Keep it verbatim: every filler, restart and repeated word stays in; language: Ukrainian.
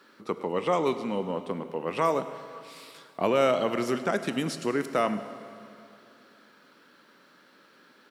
То поважали один одного, то не поважали. Але в результаті він створив там